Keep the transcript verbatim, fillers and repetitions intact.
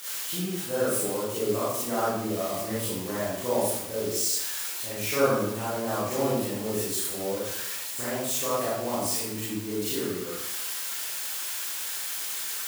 He, therefore, gave up the idea of making Grand Gulf a base, and Sherman, having now joined him with his corps, Grant struck at once into the interior.